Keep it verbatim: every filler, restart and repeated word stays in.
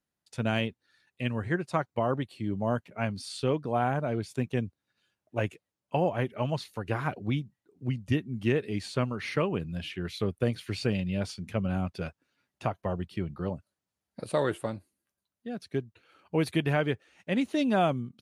tonight, and we're here to talk barbecue. Mark, I'm so glad. I was thinking, like, oh, I almost forgot we we didn't get a summer show in this year. So thanks for saying yes and coming out to talk barbecue and grilling. That's always fun. Yeah, it's good. Always good to have you. Anything um